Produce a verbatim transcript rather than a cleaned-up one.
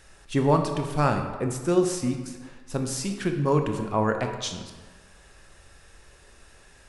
She wanted to find, and still seeks, some secret motive in our actions.